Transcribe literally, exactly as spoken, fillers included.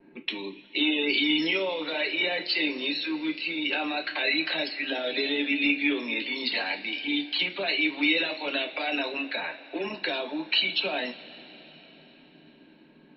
inyoka iyatshengisa ukuthi amakhasi lawo lelebilikiyo ngelinjani ikhipha ibuyela khona phana kumgaba umgaba ukhitshwa